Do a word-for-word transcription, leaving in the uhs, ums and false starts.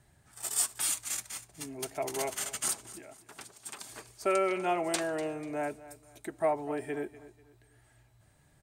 Look how rough, yeah. So not a winner, and that you could probably hit it